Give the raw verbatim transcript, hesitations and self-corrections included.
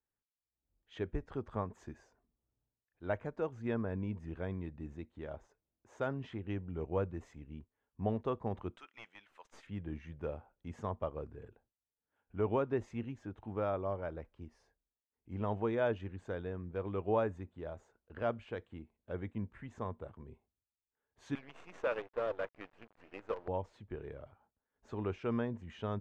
Chapitre trente-six. La quatorzième année du règne d'Ézéchias, Sanchérib, le roi de Syrie, monta contre toutes les villes fortifiées de Juda et s'empara d'elles. Le roi de Syrie se trouvait alors à Lachis. Il envoya à Jérusalem vers le roi Ézéchias, Rabshakeh, avec une puissante armée. Celui-ci s'arrêta à l'aqueduc du réservoir supérieur, sur le chemin du champ